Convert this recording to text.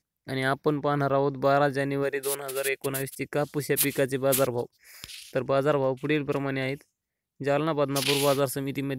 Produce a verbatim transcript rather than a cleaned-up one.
आणि आपण पाहणार आहोत बारा जानेवारी दोन हजार एकोणावीसचे कापूस या पिकाचे बाजारभाव. तर बाजारभाव पुढील प्रमाणे आहेत. जालना बदनापूर बाजार समितीमध्ये